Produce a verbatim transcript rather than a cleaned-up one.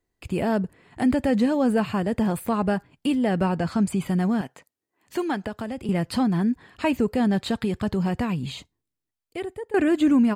اكتئاب أن تتجاوز حالتها الصعبة إلا بعد خمس سنوات، ثم انتقلت إلى تشونان حيث كانت شقيقتها تعيش. ارتدى الرجل